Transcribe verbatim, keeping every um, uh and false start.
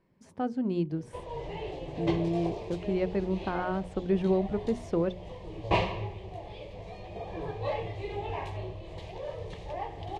nos Estados Unidos. E eu queria perguntar sobre o João Professor.